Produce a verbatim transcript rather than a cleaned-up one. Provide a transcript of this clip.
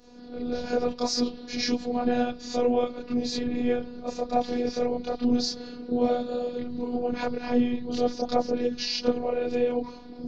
هذا القصر تشوفوا أنا الثروة التونسية الثقافية، الثروة بتاع تونس، ونحب نحيي وزارة الثقافة اللي تشتغلوا على هذايا.